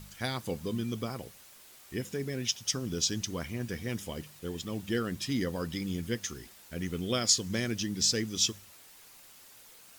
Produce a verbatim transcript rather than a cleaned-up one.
half of them in the battle. If they managed to turn this into a hand-to-hand fight, there was no guarantee of Ardenian victory, and even less of managing to save the